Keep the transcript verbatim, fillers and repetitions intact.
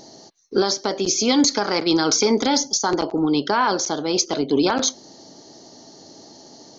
Les peticions que rebin els centres s'han de comunicar als serveis territorials.